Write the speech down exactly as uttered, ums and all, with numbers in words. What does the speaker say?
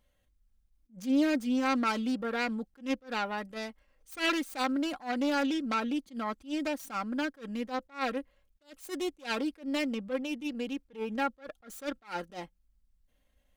जि'यां जि'यां माली ब'रा मुक्कने पर आवा'रदा ऐ, साढ़े सामने औने आह्‌ली माली चुनौतियें दा सामना करने दा भार टैक्स दी त्यारी कन्नै निब्बड़ने दी मेरी प्रेरणा पर असर पा'रदा ऐ।